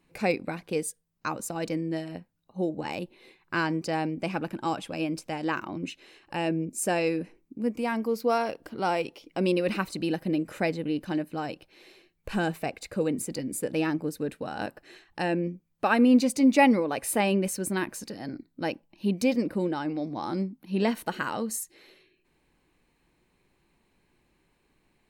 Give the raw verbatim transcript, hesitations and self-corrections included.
coat rack is outside in the hallway, and um, they have like an archway into their lounge. Um, so would the angles work? Like, I mean, it would have to be like an incredibly kind of like perfect coincidence that the angles would work. Um, but I mean, just in general, like saying this was an accident, like he didn't call nine one one, he left the house.